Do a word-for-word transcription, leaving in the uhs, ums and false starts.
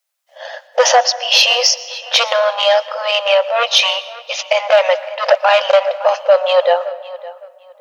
The subspecies Junonia cuvinia burgii is endemic to the island of Bermuda.